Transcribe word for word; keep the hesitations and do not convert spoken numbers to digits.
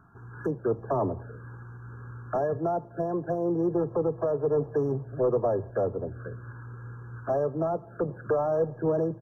secret promises. I have not campaigned either for the presidency or the vice presidency. I have not subscribed to any